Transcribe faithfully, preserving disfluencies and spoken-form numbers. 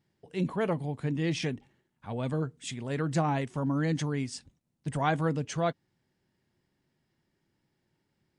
in critical condition. However, she later died from her injuries. The driver of the truck